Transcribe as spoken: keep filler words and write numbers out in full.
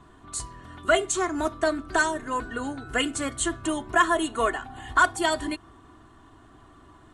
venture మొత్తం తార్ రోడ్లు, venture చుట్టూ ప్రహరీ గోడ, అత్యాధునిక